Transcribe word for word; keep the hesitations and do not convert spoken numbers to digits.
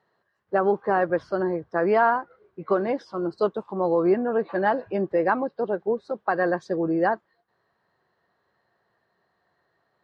la búsqueda de personas extraviadas, y con eso nosotros como gobierno regional entregamos estos recursos para la seguridad